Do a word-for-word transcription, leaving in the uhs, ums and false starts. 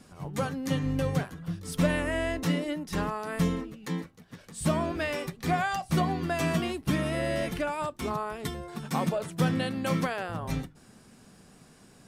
Running around, spending time. So many girls, so many pick-up lines. I was running around.